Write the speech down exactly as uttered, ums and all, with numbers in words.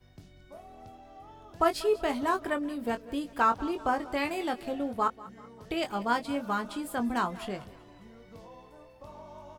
પછી પહેલા ક્રમની વ્યક્તિ કાપલી પર તેણે લખેલું વાક્ય મોટે અવાજે વાંચી સંભળાવશે.